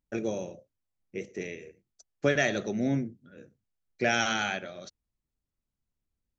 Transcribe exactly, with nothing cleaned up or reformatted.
algo este, fuera de lo común, claro.